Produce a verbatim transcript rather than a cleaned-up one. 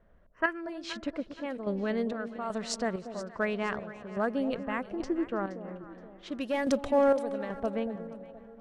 Suddenly, she took a candle and went into her father's study for a great atlas, and lugging it back into the drawing room, she began to pore over the map of England.